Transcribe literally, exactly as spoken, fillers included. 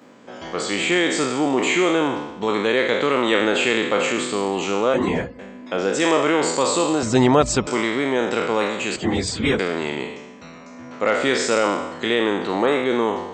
Посвящается двум ученым, благодаря которым я вначале почувствовал желание, а затем обрел способность заниматься полевыми антропологическими исследованиями. Профессорам Клементу Мейгану